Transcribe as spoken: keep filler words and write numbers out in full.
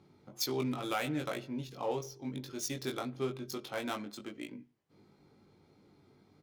Aktionen alleine reichen nicht aus, um interessierte Landwirte zur Teilnahme zu bewegen.